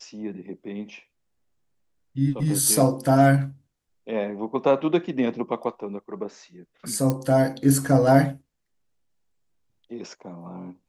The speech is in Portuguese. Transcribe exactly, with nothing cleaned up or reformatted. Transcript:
de repente. E, Só e saltar. É, vou colocar tudo aqui dentro do pacotão da acrobacia. Saltar, escalar. Escalar.